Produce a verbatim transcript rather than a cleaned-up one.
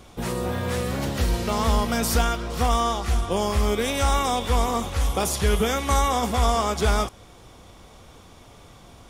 نام سقا عمری آقا بس که به ما حاجت